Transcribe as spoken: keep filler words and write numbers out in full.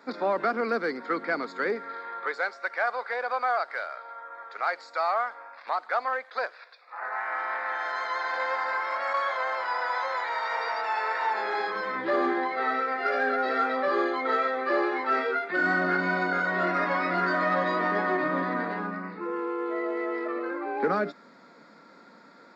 For better living through chemistry presents the Cavalcade of America. Tonight's star, Montgomery Clift. Tonight's